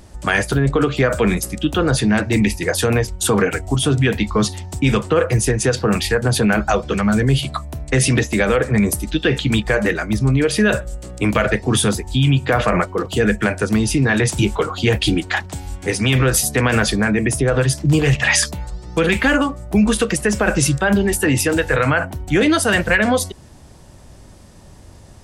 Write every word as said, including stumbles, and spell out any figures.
maestro en Ecología por el Instituto Nacional de Investigaciones sobre Recursos Bióticos y doctor en Ciencias por la Universidad Nacional Autónoma de México. Es investigador en el Instituto de Química de la misma universidad. Imparte cursos de química, farmacología de plantas medicinales y ecología química. Es miembro del Sistema Nacional de Investigadores Nivel tres. Pues Ricardo, un gusto que estés participando en esta edición de Terramar y hoy nos adentraremos